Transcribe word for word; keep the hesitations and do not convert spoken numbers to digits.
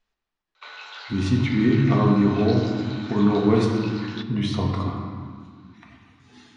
Il est situé à environ au nord-ouest du centre.